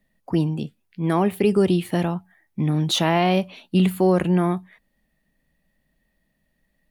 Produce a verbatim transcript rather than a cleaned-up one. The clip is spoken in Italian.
Quindi no il frigorifero, non c'è il forno.